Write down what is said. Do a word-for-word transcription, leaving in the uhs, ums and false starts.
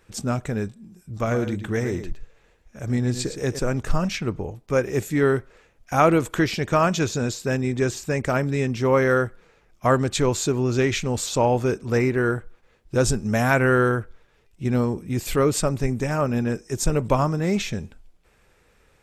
It's not going to biodegrade. I mean, it's it's unconscionable. But if you're out of Krishna consciousness, then you just think, I'm the enjoyer, our material civilization will solve it later, doesn't matter. You know, you throw something down and it, it's an abomination.